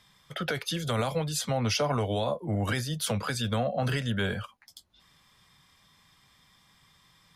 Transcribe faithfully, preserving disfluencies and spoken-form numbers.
Surtout actif dans l'arrondissement de Charleroi où réside son président André Libert.